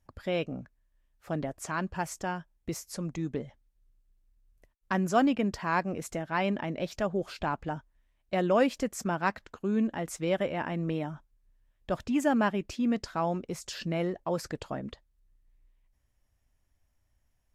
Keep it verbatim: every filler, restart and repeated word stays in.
prägen, von der Zahnpasta bis zum Dübel. An sonnigen Tagen ist der Rhein ein echter Hochstapler. Er leuchtet smaragdgrün, als wäre er ein Meer. Doch dieser maritime Traum ist schnell ausgeträumt.